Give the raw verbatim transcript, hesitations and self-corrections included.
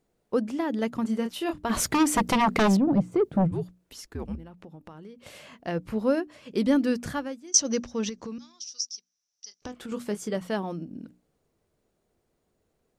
au-delà de la candidature, parce que c'était l'occasion, et c'est toujours, puisqu'on est là pour en parler, euh, pour eux, eh bien de travailler sur des projets communs, chose qui n'est peut-être pas toujours facile à faire en...